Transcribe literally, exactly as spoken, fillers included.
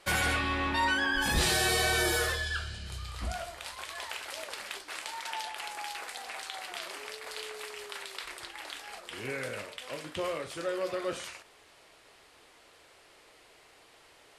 Yeah, on guitar, Shiraiwa Takashi.